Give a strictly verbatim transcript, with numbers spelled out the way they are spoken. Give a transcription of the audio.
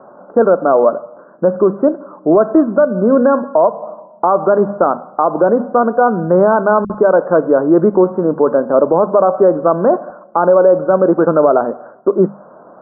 खेल रत्न award. Next question, what is the new name of Afghanistan? Afghanistan का नया नाम क्या रखा गया? ये भी क्वेश्चन इंपॉर्टेंट है और बहुत बार आपके एग्जाम में आने वाले एग्जाम में रिपीट होने वाला है। तो इस